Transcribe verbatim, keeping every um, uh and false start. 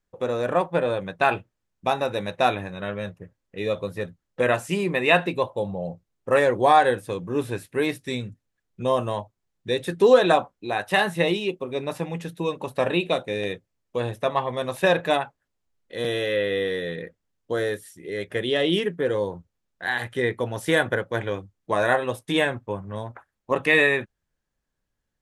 pero de rock, pero de metal. Bandas de metal generalmente. He ido a conciertos. Pero así mediáticos como Roger Waters o Bruce Springsteen. No, no. De hecho, tuve la, la chance ahí, porque no hace mucho estuve en Costa Rica, que pues está más o menos cerca. Eh, pues eh, quería ir, pero ah, es que como siempre, pues lo, cuadrar los tiempos, ¿no? Porque